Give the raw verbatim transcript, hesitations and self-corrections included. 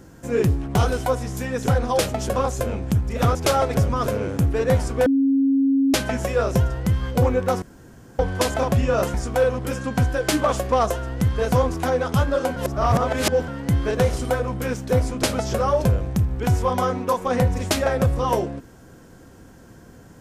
Alles was ich sehe ist ein Haufen Spasten, die erst gar nichts machen. Wer denkst du, wer kritisierst, ohne dass du was kapierst? Denkst du, wer du bist, du bist der Überspast, der sonst keine anderen. Da haben wir Bruch. Wer denkst du, wer du bist, denkst du, du bist schlau? Bist zwar Mann, doch verhält sich wie eine Frau.